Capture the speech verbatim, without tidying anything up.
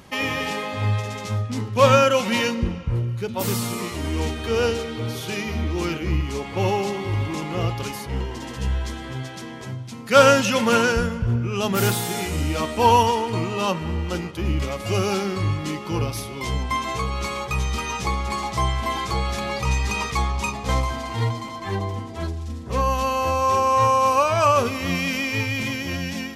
Pero bien que padeció, que sigo herido por una traición, que yo me la merecía por la mentira de mi corazón.